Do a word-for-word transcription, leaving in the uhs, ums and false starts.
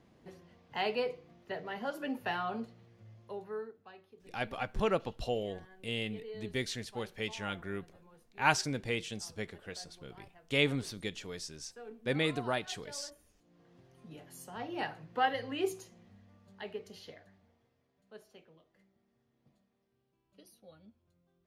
Agate that my husband found over by kids. I, I put up a poll in the Big Screen Sports Patreon group asking the patrons to pick a Christmas movie. Gave them some good choices. They made the right choice. Yes, I am. But at least I get to share. Let's take a look. This one